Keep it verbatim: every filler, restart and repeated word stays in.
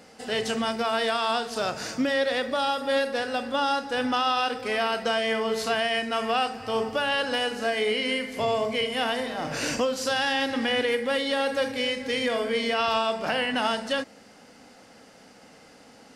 मंगायास मेरे बाबे दे लब्बा ते मार के आदा हुसैन वक्त तो पहले ज़ईफ हो गया हुसैन मेरी बैयत की थी ओ भी आ भैना जग